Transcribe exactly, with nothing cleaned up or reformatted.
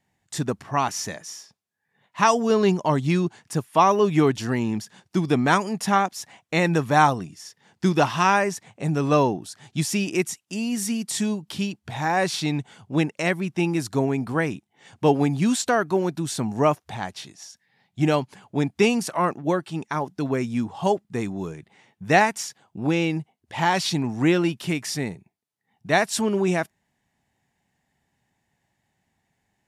to the process? How willing are you to follow your dreams through the mountaintops and the valleys, through the highs and the lows? You see, it's easy to keep passion when everything is going great. But when you start going through some rough patches, you know, when things aren't working out the way you hope they would, that's when passion really kicks in. That's when we have